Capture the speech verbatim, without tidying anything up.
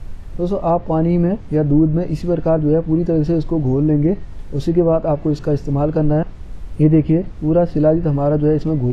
दोस्तों आप पानी में या दूध में इसी प्रकार जो है पूरी तरह से इसको घोल लेंगे। उसी के बाद आपको इसका इस्तेमाल करना है। ये देखिए पूरा शिलाजीत हमारा जो है इसमें घुल